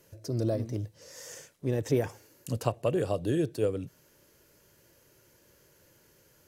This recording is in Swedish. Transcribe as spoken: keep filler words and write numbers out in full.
ett underläge mm. till och vinna i tre. Och tappade ju, hade ju ett över...